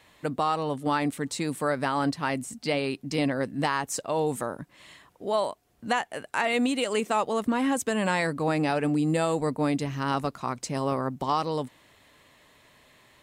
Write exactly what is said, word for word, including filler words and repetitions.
A bottle of wine for two for a Valentine's Day dinner, that's over. Well, that I immediately thought, well, if my husband and I are going out and we know we're going to have a cocktail or a bottle of